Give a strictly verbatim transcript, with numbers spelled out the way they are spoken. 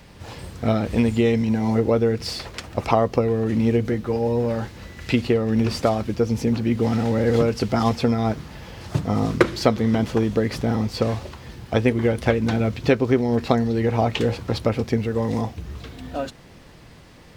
uh, in the game. You know, whether it's a power play where we need a big goal or P K where we need to stop, it doesn't seem to be going our way. Whether it's a bounce or not, um, something mentally breaks down. So I think we got to tighten that up. Typically, when we're playing really good hockey, our, our special teams are going well.